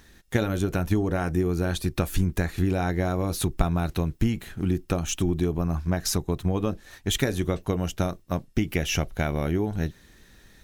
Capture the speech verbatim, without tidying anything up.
Kellemes délután, jó rádiózást itt a fintech világával. Szuppán Márton Pík ül itt a stúdióban a megszokott módon, és kezdjük akkor most a, a píkes sapkával, jó? Egy